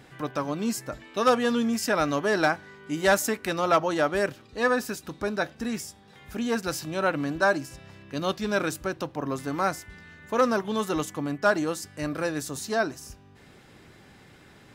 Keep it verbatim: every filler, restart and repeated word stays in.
protagonista. Todavía no inicia la novela y ya sé que no la voy a ver. Eva es estupenda actriz. Fría es la señora Armendáriz, que no tiene respeto por los demás. Fueron algunos de los comentarios en redes sociales.